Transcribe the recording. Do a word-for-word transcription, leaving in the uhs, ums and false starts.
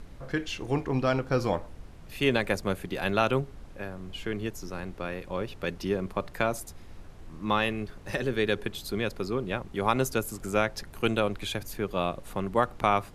Pitch rund um deine Person. Vielen Dank erstmal für die Einladung. Ähm, schön hier zu sein bei euch, bei dir im Podcast. Mein Elevator-Pitch zu mir als Person, ja. Johannes, du hast es gesagt, Gründer und Geschäftsführer von Workpath.